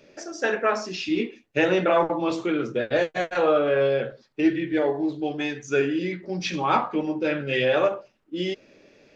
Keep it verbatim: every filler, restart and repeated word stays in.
essa série para assistir, relembrar algumas coisas dela, é, reviver alguns momentos aí, continuar, porque eu não terminei ela, e